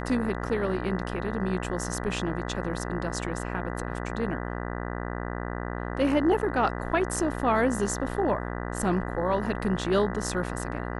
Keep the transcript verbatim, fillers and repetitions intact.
The two had clearly indicated a mutual suspicion of each other's industrious habits after dinner. They had never got quite so far as this before. Some quarrel had congealed the surface again.